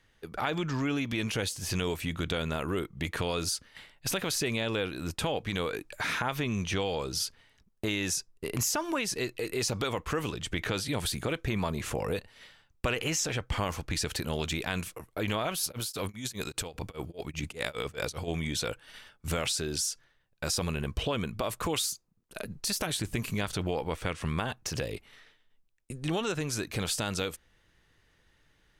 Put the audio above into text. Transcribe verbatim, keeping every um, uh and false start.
I would really be interested to know if you go down that route, because it's like I was saying earlier at the top, you know, having Jaws is, in some ways, it, it's a bit of a privilege, because, you know, obviously you've got to pay money for it, but it is such a powerful piece of technology. And, you know, I was, I was musing at the top about what would you get out of it as a home user versus as someone in employment. But of course, just actually thinking after what I've heard from Matt today, one of the things that kind of stands out